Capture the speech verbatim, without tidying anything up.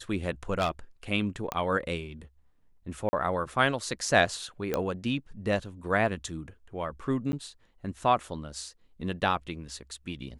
we had put up came to our aid, and for our final success we owe a deep debt of gratitude to our prudence and thoughtfulness in adopting this expedient.